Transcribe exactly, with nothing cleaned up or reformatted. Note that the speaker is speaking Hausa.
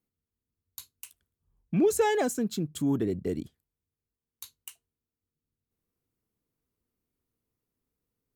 Musa yana son cin tuwo da daddare.